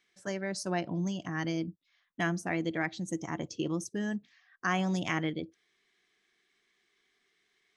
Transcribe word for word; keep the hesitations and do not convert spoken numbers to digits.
flavor. So I only added, no, I'm sorry, the directions said to add a tablespoon. I only added a